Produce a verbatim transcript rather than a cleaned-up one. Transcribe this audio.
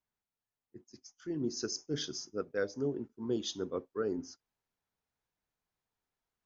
It's extremely suspicious that there's no information about brains.